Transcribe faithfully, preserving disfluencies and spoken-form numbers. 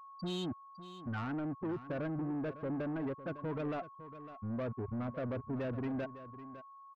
ನಾನಂತೂ ಚರಂಡಿಯಿಂದ ಚೆಂಡನ್ನ ಎತ್ತಕ್ ಹೋಗಲ್ಲ, ತುಂಬಾ ದುರ್ನಾತ ಬರ್ತಿದೆ. ಅದ್ರಿಂದ